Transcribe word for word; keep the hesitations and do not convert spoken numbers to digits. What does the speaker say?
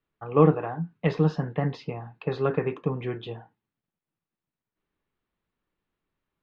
En l'ordre, és la sentència, que és la que dicta un jutge.